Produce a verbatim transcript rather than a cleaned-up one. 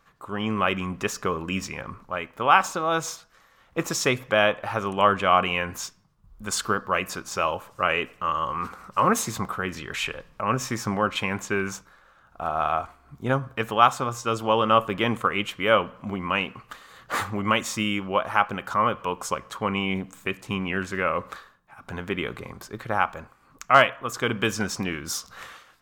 greenlighting Disco Elysium. Like, The Last of Us, it's a safe bet. It has a large audience. The script writes itself, right? Um, I want to see some crazier shit. I want to see some more chances. Uh, you know, if The Last of Us does well enough again for H B O, we might we might see what happened to comic books like twenty, fifteen years ago happen to video games. It could happen. All right, let's go to business news.